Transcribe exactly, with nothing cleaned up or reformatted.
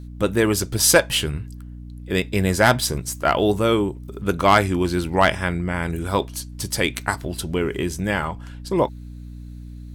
but there is a perception in, in his absence that although the guy who was his right-hand man who helped to take Apple to where it is now, it's a lot